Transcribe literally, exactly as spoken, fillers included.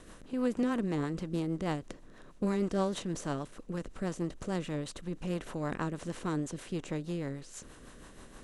He was not a man to be in debt, or indulge himself with present pleasures to be paid for out of the funds of future years.